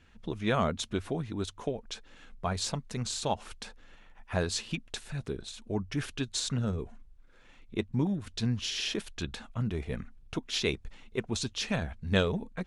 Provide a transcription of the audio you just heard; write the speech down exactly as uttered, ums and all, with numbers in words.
A couple of yards before he was caught by something soft, as heaped feathers or drifted snow. It moved and shifted under him, took shape. It was a chair. No, a